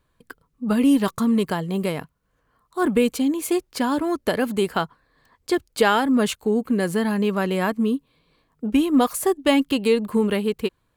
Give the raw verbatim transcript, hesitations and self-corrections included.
بڑی رقم نکالنے گیا اور بے چینی سے چاروں طرف دیکھا جب چار مشکوک نظر آنے والے آدمی بے مقصد بینک کے گرد گھوم رہے تھے۔